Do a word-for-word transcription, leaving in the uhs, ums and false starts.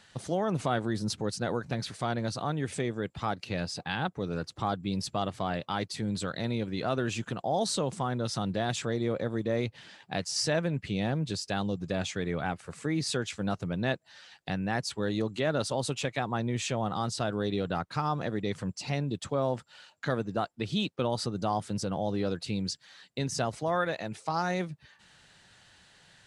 The Floor on the Five Reasons Sports Network. Thanks for finding us on your favorite podcast app, whether that's Podbean, Spotify, iTunes, or any of the others. You can also find us on Dash Radio every day at seven p.m. Just download the Dash Radio app for free. Search for Nothing But Net, and that's where you'll get us. Also, check out my new show on onside radio dot com every day from ten to twelve. Cover the, the Heat, but also the Dolphins and all the other teams in South Florida. And five